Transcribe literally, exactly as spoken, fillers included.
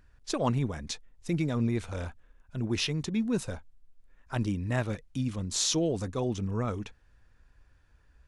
So on he went, thinking only of her, and wishing to be with her, and he never even saw the golden road.